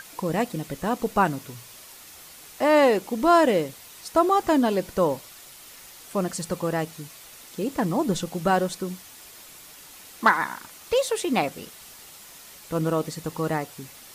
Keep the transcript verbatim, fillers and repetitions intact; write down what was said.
κοράκι να πετά από πάνω του. «Ε, κουμπάρε, σταμάτα ένα λεπτό», φώναξε στο κοράκι και ήταν όντως ο κουμπάρος του. «Μα τι σου συνέβη?» τον ρώτησε το κοράκι